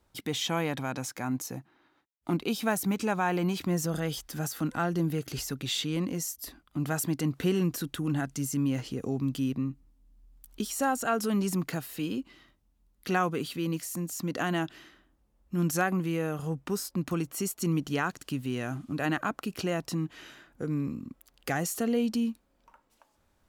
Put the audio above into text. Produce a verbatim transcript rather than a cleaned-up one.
Wie bescheuert war das Ganze. Und ich weiß mittlerweile nicht mehr so recht, was von all dem wirklich so geschehen ist und was mit den Pillen zu tun hat, die sie mir hier oben geben. Ich saß also in diesem Café, glaube ich wenigstens, mit einer, nun sagen wir, robusten Polizistin mit Jagdgewehr und einer abgeklärten ähm, Geisterlady.